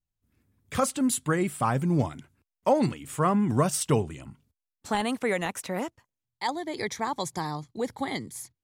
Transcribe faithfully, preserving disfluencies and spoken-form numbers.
Custom Spray five in one. Only from Rust-Oleum. Planning for your next trip? Elevate your travel style with Quince.